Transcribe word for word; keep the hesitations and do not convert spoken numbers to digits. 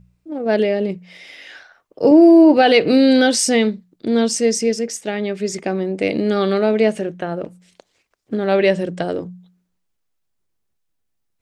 Ah, vale, vale. Uh, vale, mm, no sé. No sé si es extraño físicamente. No, no lo habría acertado. No lo habría acertado.